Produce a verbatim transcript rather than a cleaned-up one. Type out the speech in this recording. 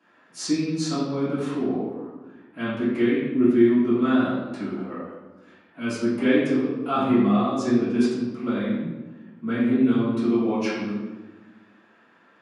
seen somewhere before, and the gate revealed the land to her, as the gate of Ahimaaz in the distant plain made him known to the watchwoman.